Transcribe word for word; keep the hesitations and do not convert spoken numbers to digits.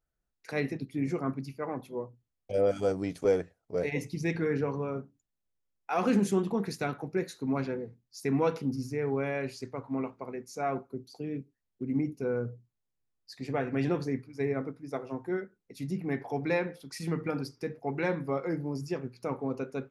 réalité de tous les jours est un peu différente, tu vois. Ouais, ouais, ouais, oui, ouais, ouais. Et ce qui faisait que, genre, euh, après, je me suis rendu compte que c'était un complexe que moi j'avais. C'était moi qui me disais, ouais, je sais pas comment leur parler de ça ou que truc, ou limite, euh, parce que je sais pas, imaginons que vous avez, vous avez un peu plus d'argent qu'eux, et tu dis que mes problèmes, sauf que si je me plains de tel problème, bah, eux ils vont se dire, mais putain, comment t'as t'as